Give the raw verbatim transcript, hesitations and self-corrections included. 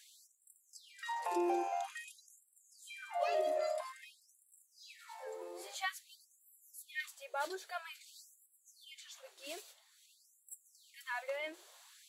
Сейчас с Настей и бабушкой мы шашлыки готавливаем.